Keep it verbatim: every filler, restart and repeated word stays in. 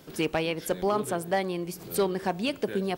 Появится план создания инвестиционных объектов и необходимых